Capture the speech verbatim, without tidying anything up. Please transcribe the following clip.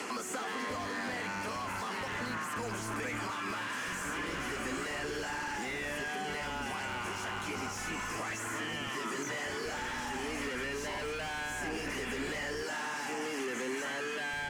I'm a self-automatic dog. My fucking niggas gon' respect my mind. Living that life, living that white bitch. I get it cheap price. Living that life, living that life, living that life, living that life.